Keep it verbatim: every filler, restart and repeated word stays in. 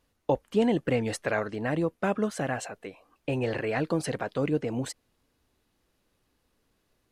Obtiene el Premio Extraordinario Pablo Sarasate en el Real Conservatorio de Música.